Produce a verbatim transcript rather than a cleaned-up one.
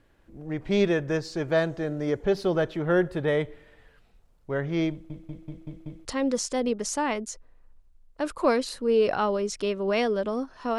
repeated this event in the epistle that you heard today, where he... Time to study besides. Of course, we always gave away a little. However,